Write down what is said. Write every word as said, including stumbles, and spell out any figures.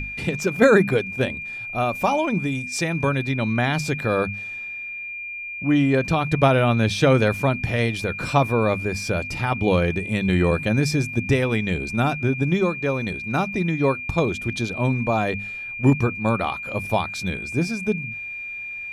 It's a very good thing. Uh, following the San Bernardino massacre, we uh, talked about it on this show, their front page, their cover of this uh, tabloid in New York. And this is the Daily News, not the, the New York Daily News, not the New York Post, which is owned by Rupert Murdoch of Fox News. This is the